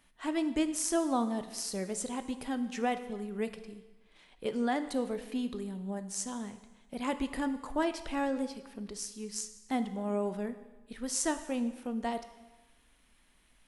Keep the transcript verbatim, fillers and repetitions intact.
Having been so long out of service, it had become dreadfully rickety. It leant over feebly on one side. It had become quite paralytic from disuse, and moreover, it was suffering from that